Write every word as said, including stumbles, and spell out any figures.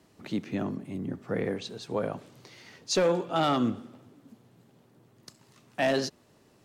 Keep him in your prayers as well. So, um, as